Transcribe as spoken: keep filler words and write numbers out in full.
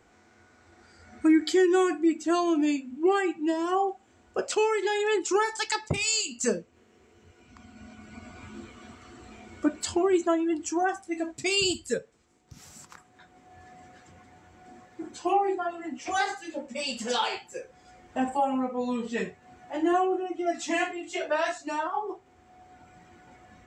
Well, you cannot be telling me right now, but Tori's not even dressed like a Pete! But Tori's not even dressed like a Pete! Tori's not even dressed like a Pete tonight! At Final Revolution. And now we're gonna get a championship match now?